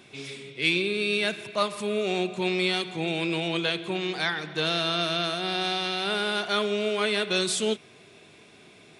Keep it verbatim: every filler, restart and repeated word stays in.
إن يثقفوكم يكونوا لكم أعداء ويبسطوا